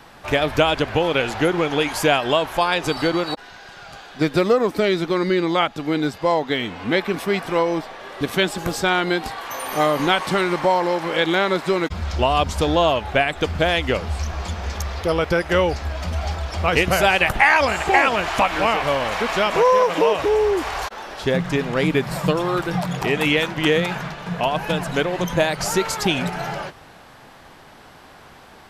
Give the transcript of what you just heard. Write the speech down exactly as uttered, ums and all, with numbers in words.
Cavs dodge a bullet as Goodwin leaks out. Love finds him. Goodwin. The, the little things are going to mean a lot to win this ball game. Making free throws, defensive assignments, uh, not turning the ball over. Atlanta's doing it. Lobs to Love, back to Pangos. Gotta let that go. Nice inside pass. To Allen. Four. Allen thunders wow. it home. Good job by Kevin Love. Woo. Checked in, rated third in the N B A. Offense, middle of the pack, sixteenth.